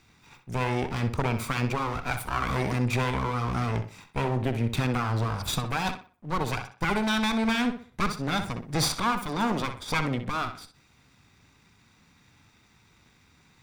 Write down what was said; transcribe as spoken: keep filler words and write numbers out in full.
they and put in Franjola, F R A N J O L A, they will give you ten dollars off. So that, what is that, thirty-nine ninety-nine? That's nothing. This scarf alone is like seventy bucks.